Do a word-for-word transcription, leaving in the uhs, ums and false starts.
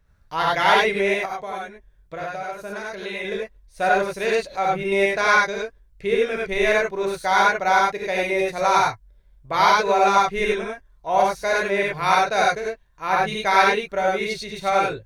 आ गाइमे अपन प्रदर्शनक लेल सर्वश्रेष्ठ अभिनेताक फिल्मफेयर पुरस्कार प्राप्त कयने छलाह। बादवला फिल्म ऑस्करमे भारतक आधिकारिक प्रविष्टि छल।